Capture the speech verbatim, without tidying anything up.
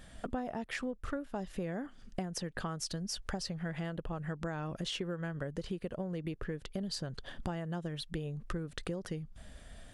"By actual proof, I fear," answered Constance, pressing her hand upon her brow as she remembered that he could only be proved innocent by another's being proved guilty.